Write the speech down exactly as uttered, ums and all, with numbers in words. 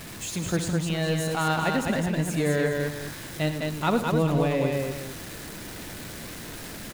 interesting person he is. Uh, I just met him this year, and, and I was blown away.